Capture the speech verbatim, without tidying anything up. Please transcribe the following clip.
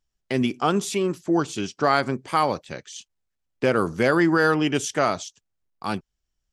and the unseen forces driving politics that are very rarely discussed on